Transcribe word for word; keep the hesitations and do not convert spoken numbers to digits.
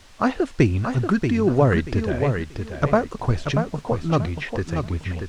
I have been I a good deal worried today, worried today about the question about of what luggage to take with me.